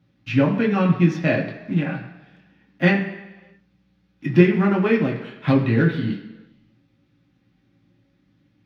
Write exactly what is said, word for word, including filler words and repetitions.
jumping on his head. Yeah. And they run away like, how dare he?